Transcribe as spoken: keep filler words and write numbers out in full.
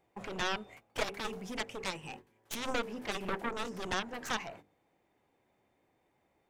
के नाम कैकई भी रखे गए हैं। चीन में भी कई लोगों ने ये नाम रखा है।